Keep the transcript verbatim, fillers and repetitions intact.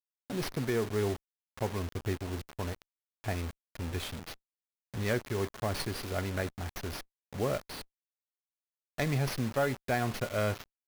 And this can be a real problem for people with chronic pain conditions. And the opioid crisis has only made matters worse. Amy has some very down-to-earth